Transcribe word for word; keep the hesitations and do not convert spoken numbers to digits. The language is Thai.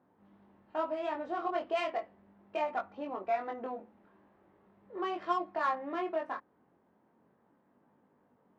เราพยายามมาช่วยเขาไปแก้แต่แกกับทีมของแกมันดูไม่เข้ากันไม่ประจักษ์